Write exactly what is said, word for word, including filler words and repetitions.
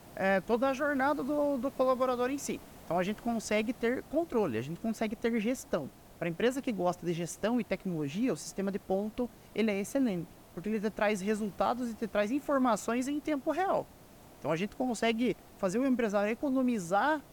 é, toda a jornada do, do colaborador em si. Então a gente consegue ter controle, a gente consegue ter gestão. Para a empresa que gosta de gestão e tecnologia, o sistema de ponto ele é excelente, porque ele te traz resultados e te traz informações em tempo real. Então a gente consegue fazer o empresário economizar